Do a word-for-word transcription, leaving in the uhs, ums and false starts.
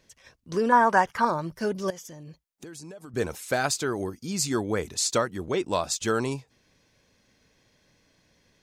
Blue Nile dot com, code LISTEN. There's never been a faster or easier way to start your weight loss journey